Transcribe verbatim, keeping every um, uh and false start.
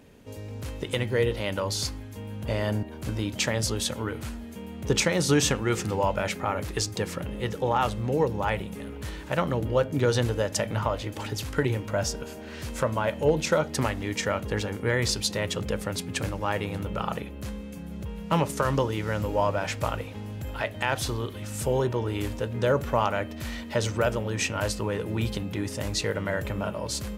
the integrated handles, and the translucent roof. The translucent roof in the Wabash product is different. It allows more lighting in. I don't know what goes into that technology, but it's pretty impressive. From my old truck to my new truck, there's a very substantial difference between the lighting and the body. I'm a firm believer in the Wabash body. I absolutely fully believe that their product has revolutionized the way that we can do things here at American Metals.